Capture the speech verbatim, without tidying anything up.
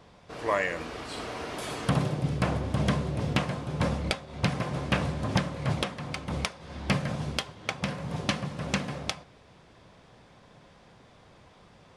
plans.